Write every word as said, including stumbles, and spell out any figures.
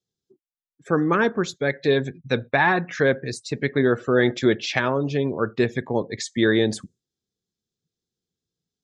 From my perspective, the bad trip is typically referring to a challenging or difficult experience